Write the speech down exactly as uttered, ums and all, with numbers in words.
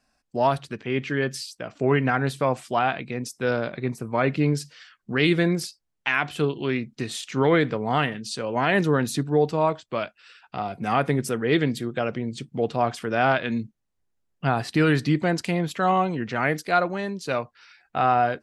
lost to the Patriots. The 49ers fell flat against the against the Vikings. Ravens absolutely destroyed the Lions. So Lions were in Super Bowl talks, but uh, now I think it's the Ravens who got to be in Super Bowl talks for that. And uh, Steelers defense came strong. Your Giants got to win. So uh,